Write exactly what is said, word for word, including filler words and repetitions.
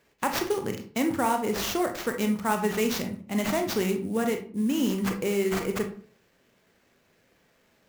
Absolutely. Improv is short for improvisation, and essentially what it means is it's a